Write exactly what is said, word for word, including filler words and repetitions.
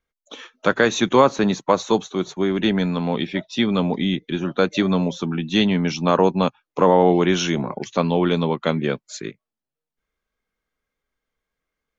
Такая ситуация не способствует своевременному, эффективному и результативному соблюдению международно-правового режима, установленного Конвенцией.